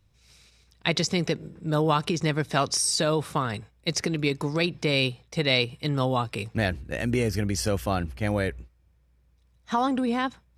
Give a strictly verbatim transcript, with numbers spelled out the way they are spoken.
I just think that Milwaukee's never felt so fine. It's going to be a great day today in Milwaukee. Man, the N B A is going to be so fun. Can't wait. How long do we have?